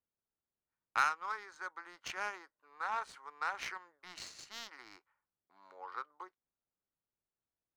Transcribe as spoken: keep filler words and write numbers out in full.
Оно изобличает нас в нашем бессилии, может быть.